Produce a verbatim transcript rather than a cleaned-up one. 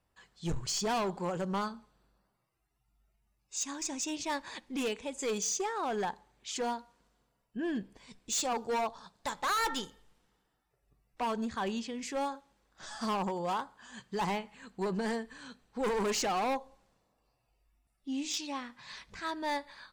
有效果了吗？小小先生咧开嘴笑了，说：嗯，效果大大的。包尼好医生说：好啊，来，我们握握手。于是啊，他们